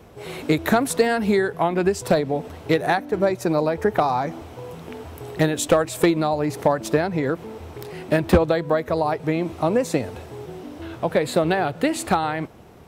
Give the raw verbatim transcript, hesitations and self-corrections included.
It comes down here onto this table, it activates an electric eye, and it starts feeding all these parts down here until they break a light beam on this end. Okay, so now at this time,